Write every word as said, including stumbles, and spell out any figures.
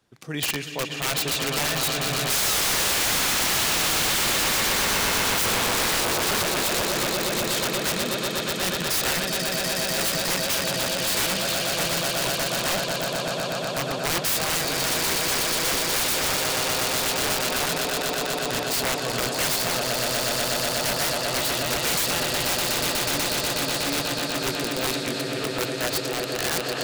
Pretty straightforward process here, guys.